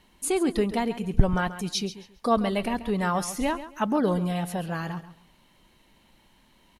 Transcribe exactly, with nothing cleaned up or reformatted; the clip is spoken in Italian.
In seguito incarichi diplomatici come legato in Austria, a Bologna e a Ferrara.